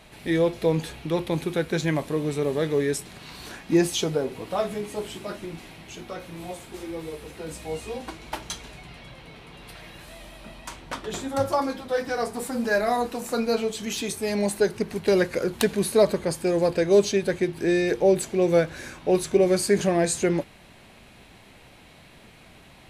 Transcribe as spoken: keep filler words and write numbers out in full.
i odtąd, dotąd tutaj też nie ma progu zerowego, jest, jest siodełko, tak? Więc to przy takim, przy takim mostku wygląda to w ten sposób. Jeśli wracamy tutaj teraz do fendera, no to w fenderze oczywiście istnieje mostek typu, tele, typu stratocasterowatego, czyli takie y, oldschoolowe, oldschoolowe synchronized